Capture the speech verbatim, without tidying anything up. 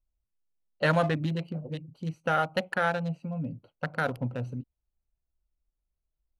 É uma bebida que, que está até cara nesse momento. Tá caro comprar essa bebida.